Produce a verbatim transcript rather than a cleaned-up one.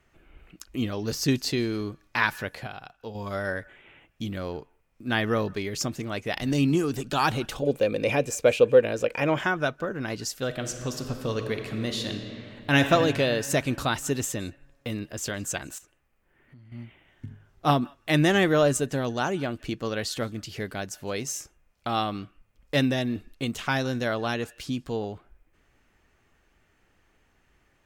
you know, Lesotho, Africa, or, you know, Nairobi or something like that. And they knew that God had told them, and they had this special burden. I was like, I don't have that burden. I just feel like I'm supposed to fulfill the Great Commission. And I felt like a second-class citizen in a certain sense. Mm-hmm. Um, and then I realized that there are a lot of young people that are struggling to hear God's voice. Um, and then in Thailand, there are a lot of people